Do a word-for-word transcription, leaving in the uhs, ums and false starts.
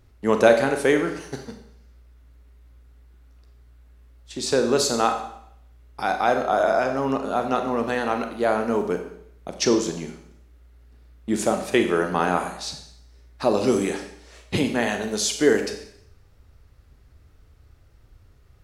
You want that kind of favor? She said, listen, I, I, I, I don't, I've not known a man. I'm not, yeah, I know, but I've chosen you. You found favor in my eyes. Hallelujah. Amen. In the Spirit.